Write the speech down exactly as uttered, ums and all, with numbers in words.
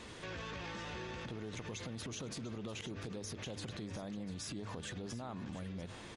Dobro jutro, poštovani slušalci, dobrodošli u pedeset četvrto izdanje emisije Hoću da znam. Moje ime je